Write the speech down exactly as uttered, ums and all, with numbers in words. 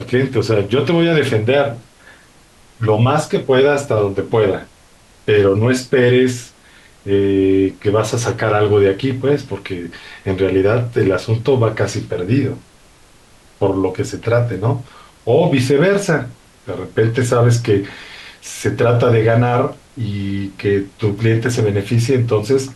cliente. O sea, yo te voy a defender lo más que pueda hasta donde pueda, pero no esperes eh, que vas a sacar algo de aquí, pues, porque en realidad el asunto va casi perdido, por lo que se trate, ¿no? O viceversa. De repente sabes que se trata de ganar y que tu cliente se beneficie, entonces